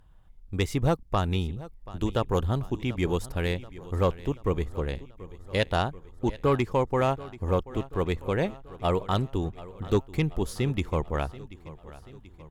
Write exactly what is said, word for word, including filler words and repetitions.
বেছিভাগ পানী দুটা প্ৰধান সুঁতি ব্যৱস্থাৰে হ্ৰদটোত প্ৰৱেশ কৰে; এটা উত্তৰ দিশৰ পৰা হ্ৰদটোত প্ৰৱেশ কৰে আৰু আনটো দক্ষিণ-পশ্চিম দিশৰ পৰা।